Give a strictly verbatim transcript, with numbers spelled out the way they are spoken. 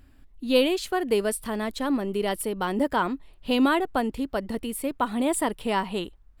येळेश्व़र देवस्थानाच्या मंदिराचे बांधकाम हेमाडपंथी पद्धतीचे पाहण्यासारखे आहे.